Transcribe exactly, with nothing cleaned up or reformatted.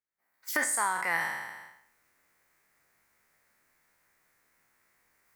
Versager.